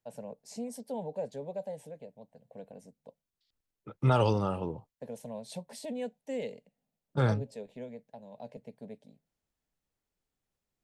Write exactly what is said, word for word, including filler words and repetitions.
あ、その、新卒も僕はジョブ型にすべきだと思ってるの、これからずっと。なるほど、なるほど。だからその、職種によって、間口を広げ、あの、開けていくべき。